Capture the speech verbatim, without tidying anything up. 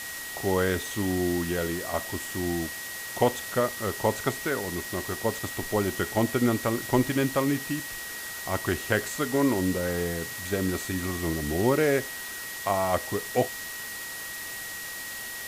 koje su, jeli, ako su kocka, kockaste, odnosno ako je kockasto polje, to je kontinental, kontinentalni tip, ako je heksagon, onda je zemlja sa izlazom na more, a ako je ok